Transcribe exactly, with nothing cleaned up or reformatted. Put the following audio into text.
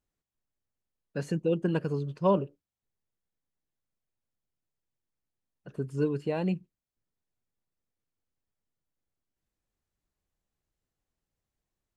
بس انت قلت انك هتظبطها لي. هتتظبط يعني.